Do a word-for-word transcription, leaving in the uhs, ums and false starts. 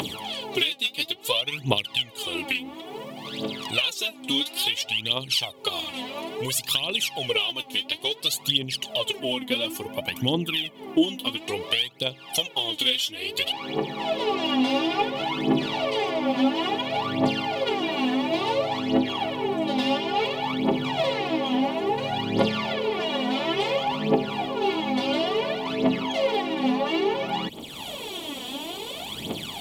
Predigt hat der Pfarrer Martin Kölbing. Lesen tut Christina Schackar. Musikalisch umrahmt wird der Gottesdienst an der Orgel von Babette Mondry und an der Trompete von André Schneider.